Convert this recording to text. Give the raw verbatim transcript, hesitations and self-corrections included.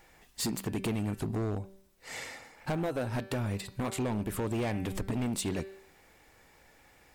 since the beginning of the war. Her mother had died not long before the end of the Peninsula